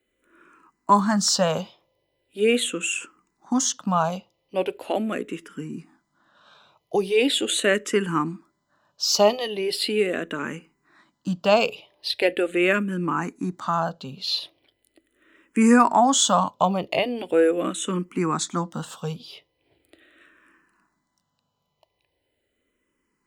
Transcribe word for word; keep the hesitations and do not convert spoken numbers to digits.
Og han sagde, Jesus, husk mig, når du kommer i dit rige. Og Jesus sagde til ham, sandelig siger jeg dig, i dag skal du være med mig i paradis. Vi hører også om en anden røver, som bliver sluppet fri.